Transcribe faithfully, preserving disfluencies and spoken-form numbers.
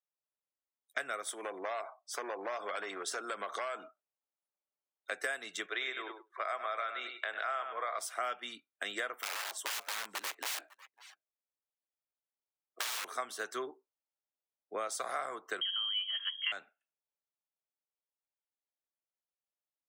أن رسول الله صلى الله عليه وسلم قال: أتاني جبريل فأمرني أن آمر أصحابي أن يرفع أصواتهم بالإهلال. الخمسة وصححه الترمذي.